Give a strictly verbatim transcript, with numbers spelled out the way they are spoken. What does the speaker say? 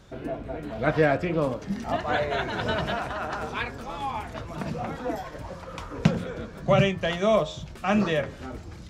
Gracias, chicos. cuarenta y dos, Ander.